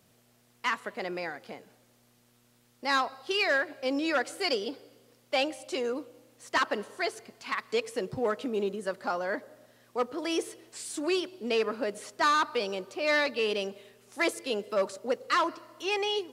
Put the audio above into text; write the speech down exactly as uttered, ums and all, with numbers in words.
African American. Now, here in New York City, thanks to stop and frisk tactics in poor communities of color, where police sweep neighborhoods, stopping, interrogating, frisking folks without any